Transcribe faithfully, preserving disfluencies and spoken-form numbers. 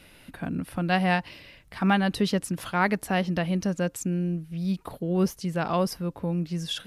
können. Von daher kann man natürlich jetzt ein Fragezeichen dahinter setzen, wie groß diese Auswirkungen dieses